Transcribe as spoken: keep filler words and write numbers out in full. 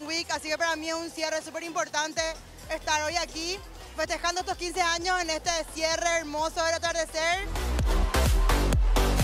Week, así que para mí es un cierre súper importante estar hoy aquí festejando estos quince años en este cierre hermoso del atardecer.